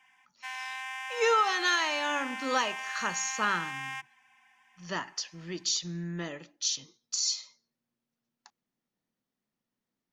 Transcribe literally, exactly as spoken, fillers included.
You and I aren't like Hassan, that rich merchant.